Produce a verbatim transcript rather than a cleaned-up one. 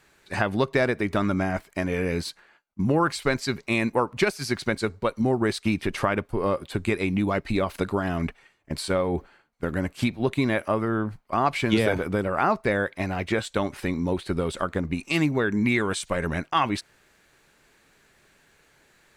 have looked at it, they've done the math, and it is more expensive and or just as expensive, but more risky to try to put, uh, to get a new I P off the ground. And so they're going to keep looking at other options yeah. that, that are out there. And I just don't think most of those are going to be anywhere near a Spider-Man. Obviously,